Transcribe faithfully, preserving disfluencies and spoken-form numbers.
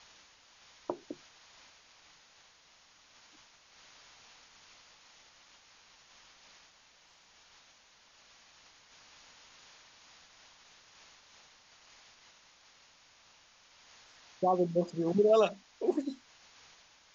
الشعب المصري قول يلا.